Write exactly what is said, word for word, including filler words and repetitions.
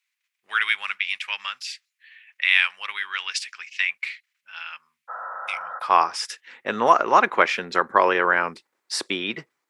where do we want to be in twelve months, and what do we realistically think um, you know, cost? And a lot, a lot of questions are probably around speed